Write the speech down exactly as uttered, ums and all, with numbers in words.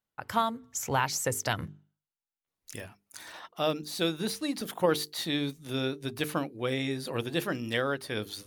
dot com slash system. Yeah. Um, so this leads, of course, to the the different ways or the different narratives